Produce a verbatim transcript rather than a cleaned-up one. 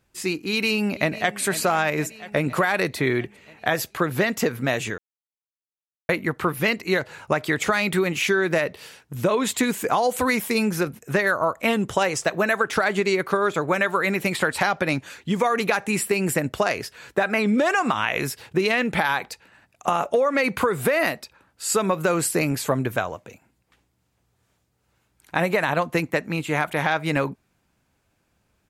See eating and exercise and gratitude as preventive measure. Right? You're prevent, you're, like you're trying to ensure that those two, th- all three things of there are in place, that whenever tragedy occurs or whenever anything starts happening, you've already got these things in place that may minimize the impact uh, or may prevent some of those things from developing. And again, I don't think that means you have to have, you know,